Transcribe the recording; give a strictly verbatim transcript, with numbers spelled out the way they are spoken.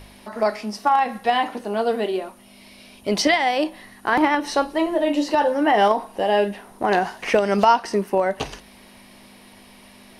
Productions five back with another video. And today I have something that I just got in the mail that I'd want to show an unboxing for.